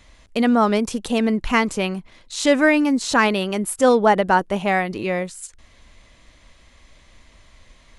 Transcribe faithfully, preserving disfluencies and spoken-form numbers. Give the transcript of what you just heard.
In a moment he came in panting, shivering and shining and still wet about the hair and ears.